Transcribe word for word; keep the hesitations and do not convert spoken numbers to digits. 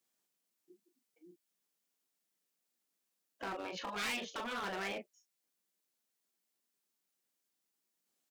طب ماشي، هو عايش طبعا ولا ميت؟